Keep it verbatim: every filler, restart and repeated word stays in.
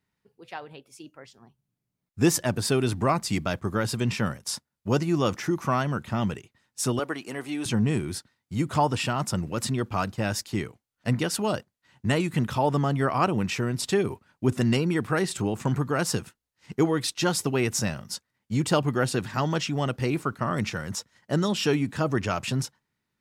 which I would hate to see personally. This episode is brought to you by Progressive Insurance. Whether you love true crime or comedy, celebrity interviews or news, you call the shots on what's in your podcast queue. And guess what? Now you can call them on your auto insurance too with the Name Your Price tool from Progressive. It works just the way it sounds. You tell Progressive how much you want to pay for car insurance, and they'll show you coverage options